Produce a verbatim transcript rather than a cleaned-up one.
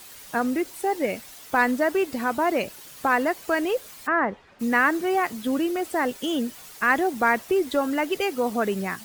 अमृतसर रे पंजाबी ढाबा रे पालक पनीर और नान रेया जुड़ी मेसाल इन आरो बाड़ती जम लगिद ए गहड़िया।